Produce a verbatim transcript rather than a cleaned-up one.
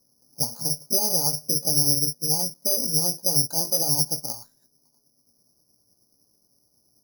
La frazione ospita nelle vicinanze inoltre un campo da motocross.